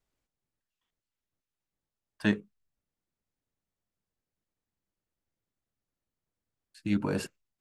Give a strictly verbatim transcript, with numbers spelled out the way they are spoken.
Sí, sí, pues.